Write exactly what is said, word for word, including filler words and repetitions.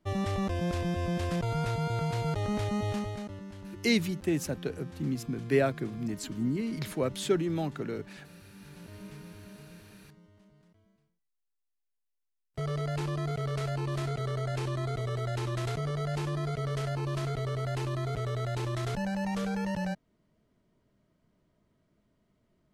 Éviter cet optimisme béat que vous venez de souligner. Il faut absolument que le...